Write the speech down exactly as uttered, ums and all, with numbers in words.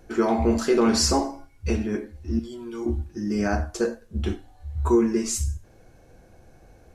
Le plus rencontré dans le sang est le linoléate de cholestéryl.